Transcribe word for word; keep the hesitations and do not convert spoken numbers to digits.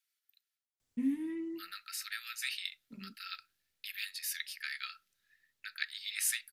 うーん。まあなんかそれはぜひまたリベンジする機会がなんかイギリス行